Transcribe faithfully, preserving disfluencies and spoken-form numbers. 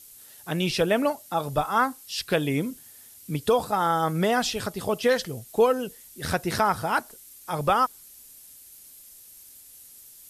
אני אשלם לו ארבעה שקלים מתוך המאה חתיכות שיש לו. כל חתיכה אחת, ארבעה